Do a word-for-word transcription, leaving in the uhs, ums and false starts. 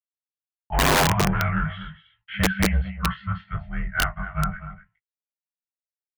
On other matters, she seems persistently apathetic.